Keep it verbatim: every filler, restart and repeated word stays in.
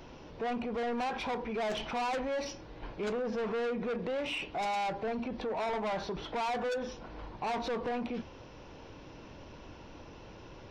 Thank you very much. Hope you guys try this. It is a very good dish. Uh, thank you to all of our subscribers. Also, thank you